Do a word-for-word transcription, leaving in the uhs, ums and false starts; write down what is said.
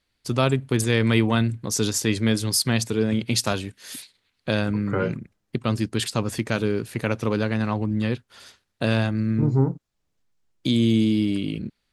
estudar e depois é meio ano, ou seja, seis meses, um semestre em, em estágio. Ok. Um, e pronto, e depois gostava de ficar, eh, ficar a trabalhar, ganhar algum dinheiro. Um, Uhum. e,